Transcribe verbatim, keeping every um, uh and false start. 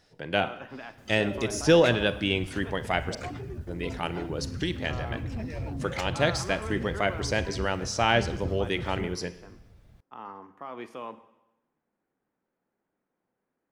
opened up. And it still ended up being three point five percent than the economy was pre-pandemic. For context, that three point five percent is around the size of the hole the economy was in. Um, probably saw